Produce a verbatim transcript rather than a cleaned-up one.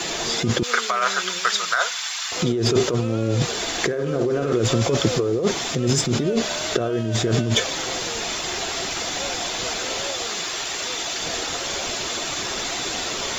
Si tú preparas a tu personal y eso tomó crear una buena relación con tu proveedor, en ese sentido te va a beneficiar mucho.